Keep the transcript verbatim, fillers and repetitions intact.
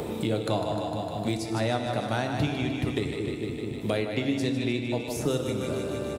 Your God, which I am commanding you today by diligently observing them.